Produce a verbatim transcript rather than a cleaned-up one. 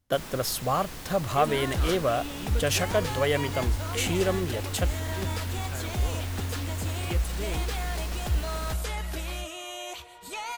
तत्र स्वार्थभावेन एव चषकद्वयमितं क्षीरं यच्छत्।